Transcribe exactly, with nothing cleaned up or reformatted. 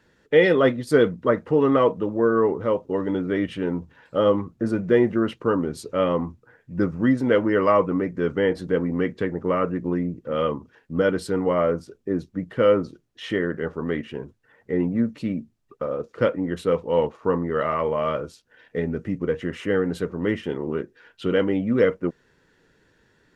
And like you said, like pulling out the World Health Organization um, is a dangerous premise. Um, the reason that we are allowed to make the advances that we make technologically, um, medicine-wise, is because shared information. And you keep uh, cutting yourself off from your allies and the people that you're sharing this information with. So that means you have to